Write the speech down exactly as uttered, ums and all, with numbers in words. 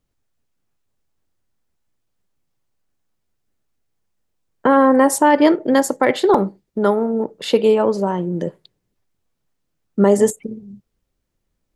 Ah, nessa área, nessa parte não. Não cheguei a usar ainda. Mas assim.